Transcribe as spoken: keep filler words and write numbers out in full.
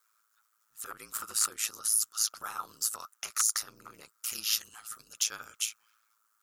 Voting for the Socialists was grounds for excommunication from the church.